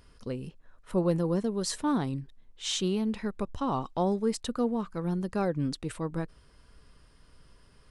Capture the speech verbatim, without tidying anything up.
for when the weather was fine, she and her papa always took a walk around the gardens before breakfast.